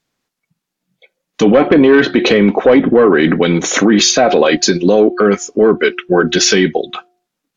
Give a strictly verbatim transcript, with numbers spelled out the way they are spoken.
The weaponeers became quite worried when three satellites in low Earth orbit were disabled.